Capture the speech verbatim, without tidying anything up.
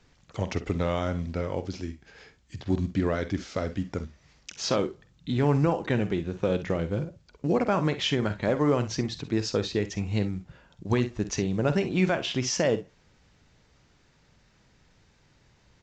entrepreneur, and uh, obviously it wouldn't be right if I beat them. So you're not going to be the third driver. What about Mick Schumacher? Everyone seems to be associating him with the team, and I think you've actually said